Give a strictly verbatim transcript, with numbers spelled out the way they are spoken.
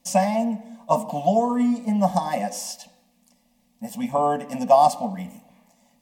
sang of glory in the highest. As we heard in the gospel reading,